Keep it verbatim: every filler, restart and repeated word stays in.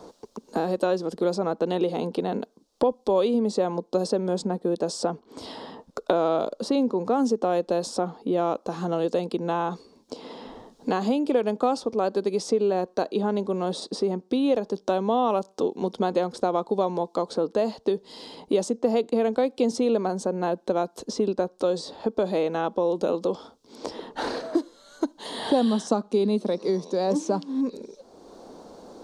he taisivat kyllä sanoa, että nelihenkinen poppoo ihmisiä, mutta se myös näkyy tässä ö, sinkun kansitaiteessa, ja tähän on jotenkin nämä Nämä henkilöiden kasvot laitettu jotenkin silleen, että ihan niin kuin ne olisi siihen piirretty tai maalattu, mutta mä en tiedä, onko tämä vaan kuvanmuokkauksella tehty. Ja sitten he, heidän kaikkien silmänsä näyttävät siltä, että olisi höpöheinää polteltu. Semmoista sakkii Nitrek-yhtyeessä.